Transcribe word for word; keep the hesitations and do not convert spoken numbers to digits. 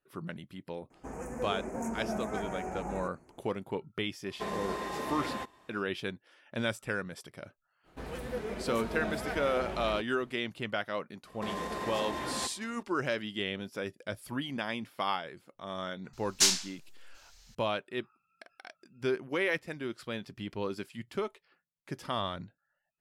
for many people, but I still really like the more quote unquote base-ish or first iteration, and that's Terra Mystica. So Terra Mystica uh, Euro game came back out in twenty twelve. Super heavy game. It's a, a three ninety-five on Board Game Geek. But it, the way I tend to explain it to people is if you took Catan